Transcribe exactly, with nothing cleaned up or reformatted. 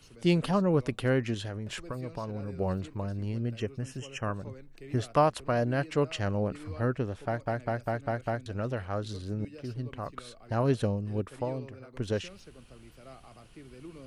The encounter with the carriages having sprung upon Winterbourne's mind the image of Missus Charman, his thoughts by a natural channel went from her to the fact, fact, fact, fact, fact, fact, and other houses in the two Hintocks, now his own, would fall into her possession.